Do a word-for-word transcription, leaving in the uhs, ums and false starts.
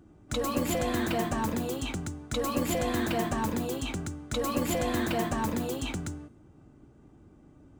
Do you think about me? Do you think about me? Do you think about me?